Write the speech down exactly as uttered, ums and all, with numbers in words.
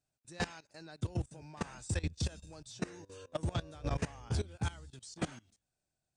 down and I go for mine. Say check one, two, I run down the line to the average of C.